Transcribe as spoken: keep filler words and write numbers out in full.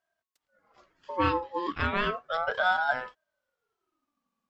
When he arrived in the